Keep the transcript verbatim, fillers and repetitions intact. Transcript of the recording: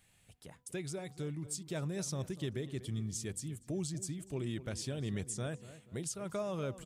C'est exact. L'outil Carnet Santé Québec est une initiative positive pour les patients et les médecins, mais il serait encore plus